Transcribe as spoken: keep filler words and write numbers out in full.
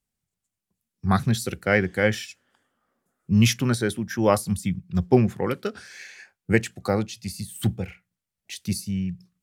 махнеш с ръка и да кажеш нищо не се е случило, аз съм си напълно в ролята, вече показва, че ти си супер, че ти си